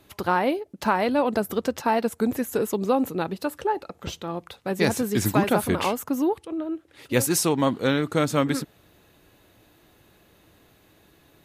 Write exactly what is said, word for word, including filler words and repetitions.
drei Teile und das dritte Teil, das günstigste ist umsonst. Und da habe ich das Kleid abgestaubt, weil sie ja, hatte sich zwei Sachen Fisch. ausgesucht und dann... Ja, es ist so, man äh, können wir es mal ein bisschen...